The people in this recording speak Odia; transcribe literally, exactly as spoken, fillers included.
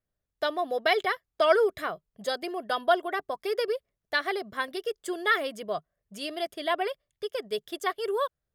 ତମ ମୋବାଇଲଟା ତଳୁ ଉଠାଅ । ଯଦି ମୁଁ ଡମ୍ବଲ୍‌ଗୁଡ଼ା ପକେଇଦେବି, ତା'ହେଲେ ଭାଙ୍ଗିକି ଚୂନା ହେଇଯିବ । ଜିମ୍‌ରେ ଥିଲାବେଳେ ଟିକେ ଦେଖିଚାହିଁ ରୁହ ।